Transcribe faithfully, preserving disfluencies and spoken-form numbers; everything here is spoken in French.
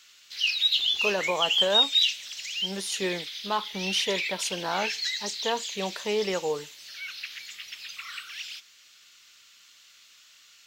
Collaborateurs, Monsieur Marc-Michel Personnage, acteurs qui ont créé les rôles.